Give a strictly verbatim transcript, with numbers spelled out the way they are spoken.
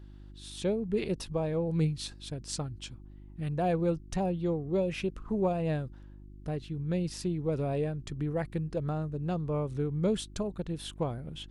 "So be it by all means," said Sancho, "and I will tell your worship who I am, that you may see whether I am to be reckoned among the number of the most talkative squires.